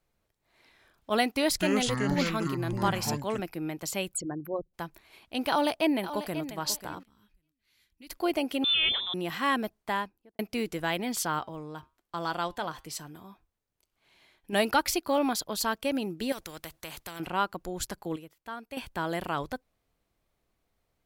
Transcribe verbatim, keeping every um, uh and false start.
Olen työskennellyt puunhankinnan parissa kolmekymmentäseitsemän vuotta, enkä ole ennen kokenut vastaavaa. Nyt kuitenkin ja häämöttää, joten tyytyväinen saa olla, Ala Rautalahti sanoo. Noin kaksi kolmasosaa Kemin biotuotetehtaan raakapuusta kuljetetaan tehtaalle rauta